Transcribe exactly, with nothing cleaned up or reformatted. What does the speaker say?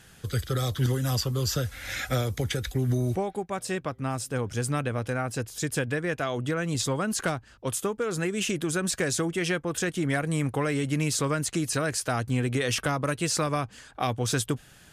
Protektorátu zdvojnásobil se e, počet klubů. Po okupaci patnáctého března devatenáct set třicet devět a oddělení Slovenska odstoupil z nejvyšší tuzemské soutěže po třetím jarním kole jediný slovenský celek státní ligy Eš Ká Bratislava a po sestupu